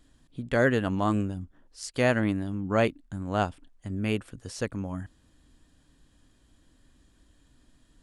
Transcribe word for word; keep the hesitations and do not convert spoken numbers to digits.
He darted among them, scattering them right and left, and made for the sycamore.